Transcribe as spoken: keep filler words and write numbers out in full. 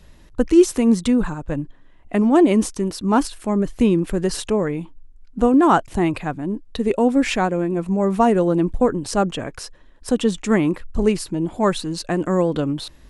But these things do happen, and one instance must form a theme for this story, though not, thank heaven, to the overshadowing of more vital and important subjects, such as drink, policemen, horses, and earldoms.